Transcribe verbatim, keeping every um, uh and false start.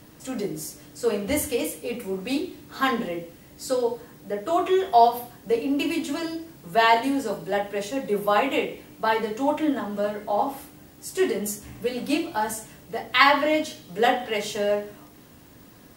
students. So in this case it would be one hundred. So the total of the individual values of blood pressure divided by the total number of students will give us the average blood pressure